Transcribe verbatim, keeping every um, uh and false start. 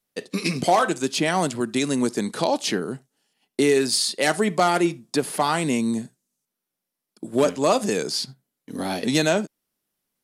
part of the challenge we're dealing with in culture is everybody defining what love is. Right. You know,